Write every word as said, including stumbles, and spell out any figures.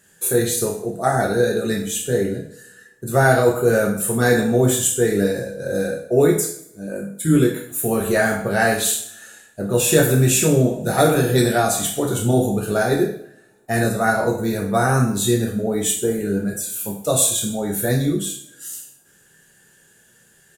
feest op, op aarde, de Olympische Spelen. Het waren ook uh, voor mij de mooiste Spelen uh, ooit. Uh, tuurlijk, vorig jaar in Parijs heb ik als chef de mission de huidige generatie sporters mogen begeleiden. En dat waren ook weer waanzinnig mooie Spelen met fantastische mooie venues.